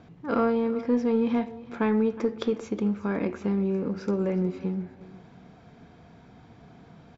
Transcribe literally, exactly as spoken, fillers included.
Oh yeah, because when you have primary two kids sitting for exam, you also learn with him.